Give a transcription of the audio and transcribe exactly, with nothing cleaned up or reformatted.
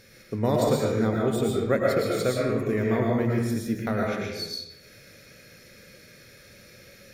The Master is now also the rector of several of the amalgamated city parishes.